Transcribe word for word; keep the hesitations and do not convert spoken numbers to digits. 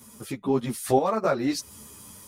ficou de fora da lista.